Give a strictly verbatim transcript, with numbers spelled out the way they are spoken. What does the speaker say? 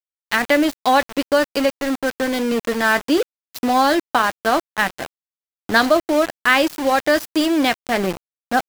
Atom is odd because electron, proton and neutron are the small parts of atom. Number four, ice, water, steam, naphthalene. Now